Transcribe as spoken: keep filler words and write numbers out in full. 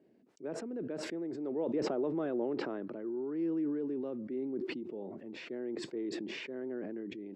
That's some of the best feelings in the world. Yes, I love my alone time, but I really, really love being with people and sharing space and sharing our energy and